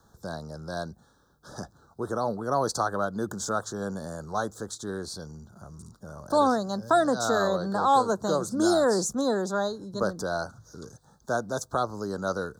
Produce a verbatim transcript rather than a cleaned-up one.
thing. And then we could all, we could always talk about new construction and light fixtures and um, you know flooring and, and furniture oh, and, and all go, the things. Mirrors, nuts. mirrors, right? You but uh, that that's probably another